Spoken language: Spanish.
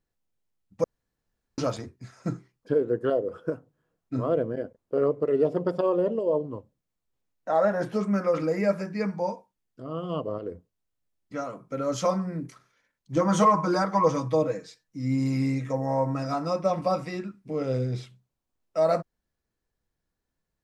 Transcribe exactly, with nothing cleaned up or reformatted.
Pues así. Sí, de- claro. Madre mía. Pero, pero ¿ya has empezado a leerlo o aún no? A ver, estos me los leí hace tiempo, Ah, vale. claro, pero son... Yo me suelo pelear con los autores y como me ganó tan fácil, pues ahora